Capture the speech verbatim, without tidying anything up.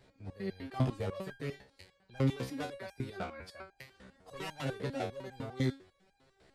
del campus de Albacete, la Universidad de Castilla-La Mancha. Julián García,